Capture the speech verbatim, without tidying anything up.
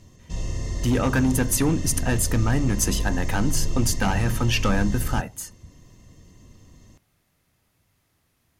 Die Organisation ist als gemeinnützig anerkannt und daher von Steuern befreit.